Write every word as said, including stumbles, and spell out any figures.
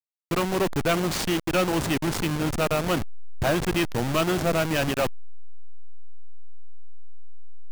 그러므로 그 당시 이런 옷을 입을 수 있는 사람은 단순히 돈 많은 사람이 아니라